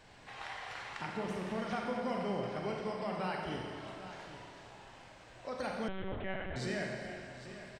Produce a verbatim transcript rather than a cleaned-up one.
A construtora já concordou, acabou de concordar aqui. Outra coisa que eu quero dizer